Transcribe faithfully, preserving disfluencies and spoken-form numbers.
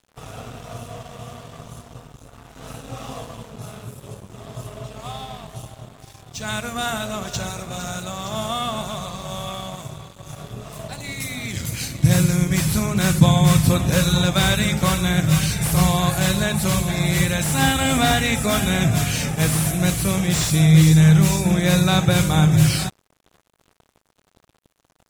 کربلا کربلا علی دل میتونه با تو دلبری کنه، سائل تو میره سروری کنه، اسم تو میشینه روی لب من.